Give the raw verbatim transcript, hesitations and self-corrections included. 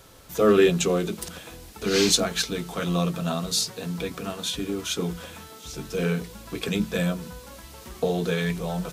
Thoroughly enjoyed it. There is actually quite a lot of bananas in Big Banana Studio, so the, the, we can eat them all day long.